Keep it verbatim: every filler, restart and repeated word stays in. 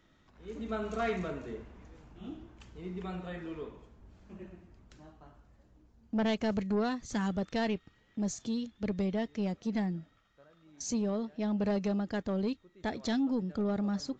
Ini dimantrain Bante. Hmm? Ini dimantrain dulu. Kenapa? Mereka berdua sahabat karib, meski berbeda keyakinan. Siol yang beragama Katolik tak canggung keluar masuk